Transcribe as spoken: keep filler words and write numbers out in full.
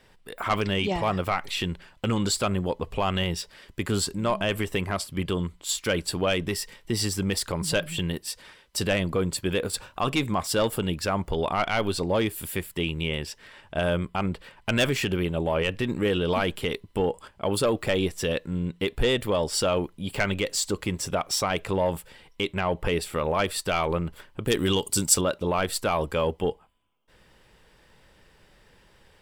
having a yeah. plan of action and understanding what the plan is, because not everything has to be done straight away. This this is the misconception. Mm-hmm. It's today I'm going to be this. I'll give myself an example. I, I was a lawyer for fifteen years, um, and I never should have been a lawyer. I didn't really like it, but I was okay at it and it paid well. So you kind of get stuck into that cycle of it now pays for a lifestyle, and a bit reluctant to let the lifestyle go, but